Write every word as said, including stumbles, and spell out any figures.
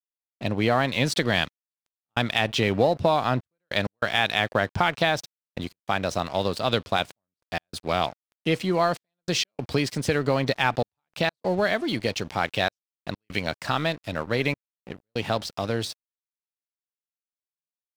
And we are on Instagram. I'm at Jay Wolpaw on Twitter, and we're at A C R A C Podcast, and you can find us on all those other platforms as well. If you are a fan of the show, please consider going to Apple Podcasts or wherever you get your podcast and leaving a comment and a rating. It really helps others